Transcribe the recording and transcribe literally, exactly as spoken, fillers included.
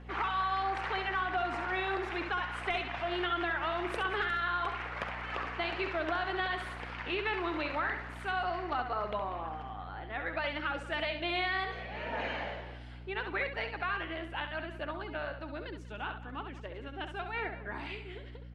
Halls, cleaning all those rooms we thought stayed clean on their own somehow. Thank you for loving us, even when we weren't so lovable. And everybody in the house said amen. Amen. You know, the weird thing about it is I noticed that only the, the women stood up for Mother's Day. Isn't that so weird, right?